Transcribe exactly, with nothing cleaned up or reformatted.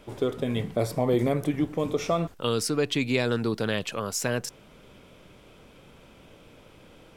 történni. Ezt ma még nem tudjuk pontosan. A szövetségi állandó tanács a szá